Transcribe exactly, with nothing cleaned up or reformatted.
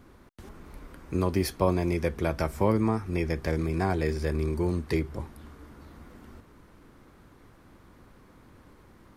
No dispone ni de plataforma ni de terminales de ningún tipo.